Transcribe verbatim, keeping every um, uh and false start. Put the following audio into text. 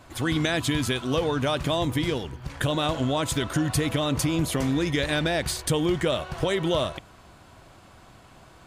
Three matches at lower dot com field. Come out and watch the crew take on teams from Liga M X, Toluca, Puebla,